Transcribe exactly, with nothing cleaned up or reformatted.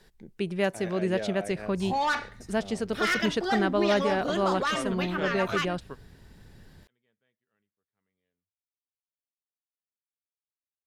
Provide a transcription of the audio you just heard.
piť viacej vody, začne viacej chodiť. Začne sa to postupne všetko nabalovať a oveľa ľahšie sa mu robia aj tie ďalšie.